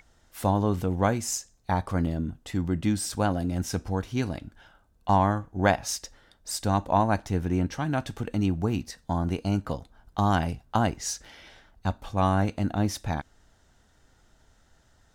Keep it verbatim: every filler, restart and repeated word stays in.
Follow the RICE acronym to reduce swelling and support healing. R, rest. Stop all activity and try not to put any weight on the ankle. I, ice. Apply an ice pack.